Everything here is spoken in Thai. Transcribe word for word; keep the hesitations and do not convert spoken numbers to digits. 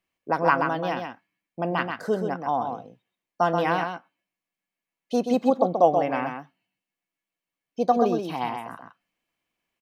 หลังๆมาเนี่ยมันหนักขึ้นนะอ่อยตอนเนี้ยพี่พี่พูดตรงๆเลยนะพี่ต้องรีแคสอะ